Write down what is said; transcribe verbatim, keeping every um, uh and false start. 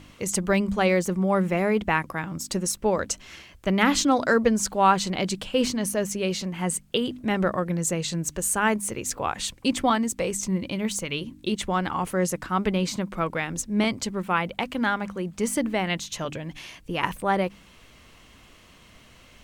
is to bring players of more varied backgrounds to the sport. The National Urban Squash and Education Association has eight member organizations besides City Squash. Each one is based in an inner city. Each one offers a combination of programs meant to provide economically disadvantaged children the athletic